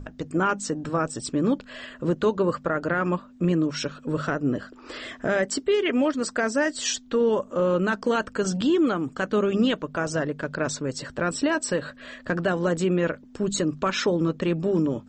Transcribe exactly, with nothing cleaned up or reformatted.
пятнадцать-двадцать минут в итоговых программах минувших выходных. Теперь можно сказать, что накладка с гимном, которую не показали как раз в этих трансляциях, когда Владимир Путин пошел на трибуну